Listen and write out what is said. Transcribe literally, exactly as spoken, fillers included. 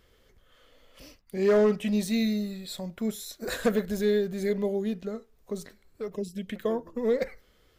Et en Tunisie, ils sont tous avec des, des hémorroïdes, là, à cause, à cause du piquant. Ouais.